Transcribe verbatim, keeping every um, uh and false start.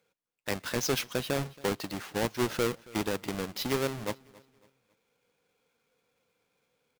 Ein Pressesprecher wollte die Vorwürfe weder dementieren noch